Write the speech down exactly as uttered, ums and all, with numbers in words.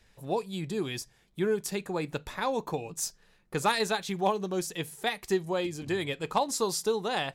What you do is you know take away the power cords, because that is actually one of the most effective ways of doing it. The console's still there,